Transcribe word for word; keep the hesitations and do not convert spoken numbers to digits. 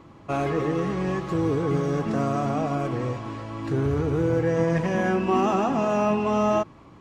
तारे तू रे मामा